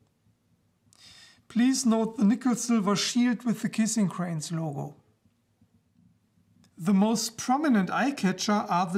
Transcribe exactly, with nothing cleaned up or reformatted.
Please note the nickel-silver shield with the Kissing Cranes logo. The most prominent eye-catcher are the